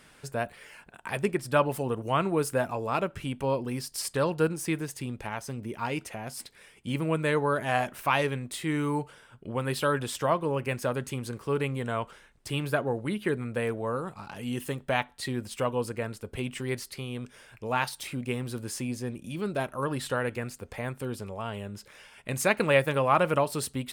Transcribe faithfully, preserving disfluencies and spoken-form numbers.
that I think it's double-folded. One was that a lot of people, at least, still didn't see this team passing the eye test, even when they were at five and two, when they started to struggle against other teams, including, you know, teams that were weaker than they were. Uh, you think back to the struggles against the Patriots team, the last two games of the season, even that early start against the Panthers and Lions. And secondly, I think a lot of it also speaks